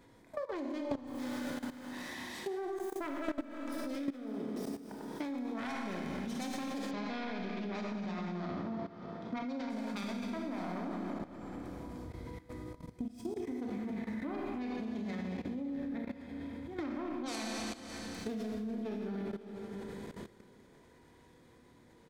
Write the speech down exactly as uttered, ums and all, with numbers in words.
Oh my goodness. She looks so cute. I love it. You guys like it better, or did you like them down low? Let me know in the comments below. Did she have a hard heart thinking of it? Yeah, her hair is really good.